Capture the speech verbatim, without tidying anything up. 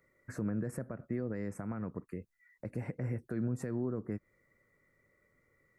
resumen de ese partido de esa mano, porque es que es- estoy muy seguro que